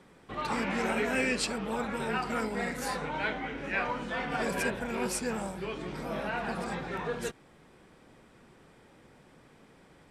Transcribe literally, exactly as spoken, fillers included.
To je bila najveća borba u Kragujevcu, jer se prenosila